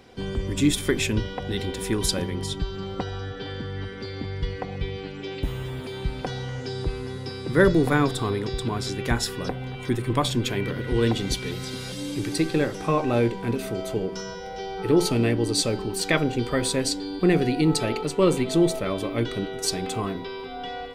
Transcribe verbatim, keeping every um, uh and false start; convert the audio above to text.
reduced friction leading to fuel savings. Variable valve timing optimises the gas flow through the combustion chamber at all engine speeds, in particular at part load and at full torque. It also enables a so-called scavenging process whenever the intake as well as the exhaust valves are open at the same time.